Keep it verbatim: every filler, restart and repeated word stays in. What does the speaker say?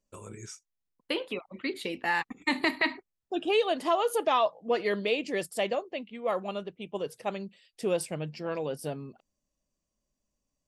abilities. Thank you. I appreciate that. So Caitlin, tell us about what your major is, because I don't think you are one of the people that's coming to us from a journalism